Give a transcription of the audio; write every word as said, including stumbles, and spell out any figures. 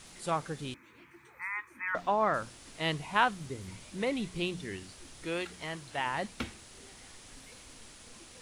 Socrates. And there are, and have been, many painters, good and bad.